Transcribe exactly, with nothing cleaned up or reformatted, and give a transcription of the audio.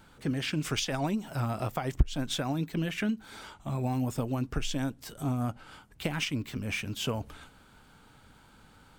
commission for selling, uh, a five percent selling commission, uh, along with a one percent uh, cashing commission. So